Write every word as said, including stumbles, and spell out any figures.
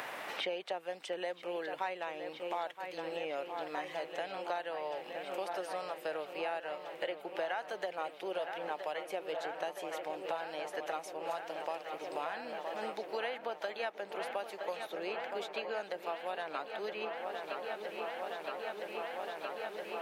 Și aici avem celebrul High Line Park din New York, din Manhattan, în care o fostă zonă feroviară recuperată de natură prin apariția vegetației spontane este transformată în parc urban. În București, bătălia pentru spațiu construit câștigă în defavoarea naturii.